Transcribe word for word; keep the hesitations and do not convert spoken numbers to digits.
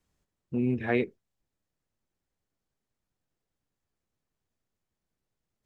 مم، دي حقيقة.